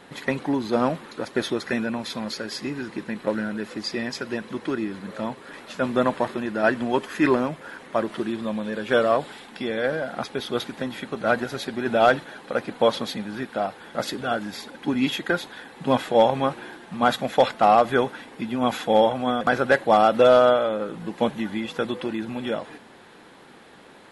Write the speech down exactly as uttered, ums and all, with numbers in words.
A gente quer a inclusão das pessoas que ainda não são acessíveis, que têm problema de deficiência dentro do turismo. Então, estamos dando a oportunidade de um outro filão para o turismo de uma maneira geral, que é as pessoas que têm dificuldade de acessibilidade para que possam assim, visitar as cidades turísticas de uma forma mais confortável e de uma forma mais adequada do ponto de vista do turismo mundial.